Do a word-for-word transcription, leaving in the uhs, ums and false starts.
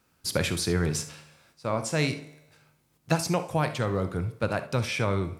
special series. So I'd say that's not quite Joe Rogan, but that does show